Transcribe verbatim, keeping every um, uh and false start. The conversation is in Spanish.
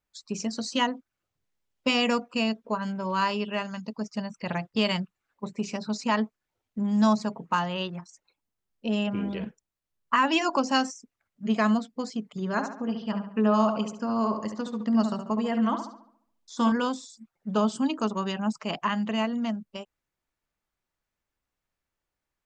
justicia social, pero que cuando hay realmente cuestiones que requieren justicia social, no se ocupa de ellas. Mm, Em, ya. Ha habido cosas, digamos, positivas. Por ejemplo, esto, estos últimos dos gobiernos son los dos únicos gobiernos que han realmente